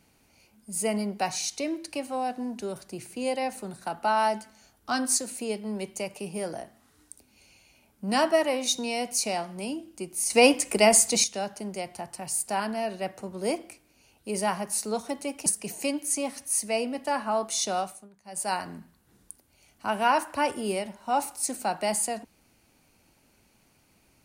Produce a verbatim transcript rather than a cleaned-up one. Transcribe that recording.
sind bestimmt geworden durch die Führer von Chabad anzuführen mit der Kehille. Naberezhnye Chelny, die zweitgrößte Stadt in der Tatarstaner Republik, ist eine Hatzluchetik. Es befindet sich zwei mit der Halbschau von Kasan. Harav Pair hofft zu verbessern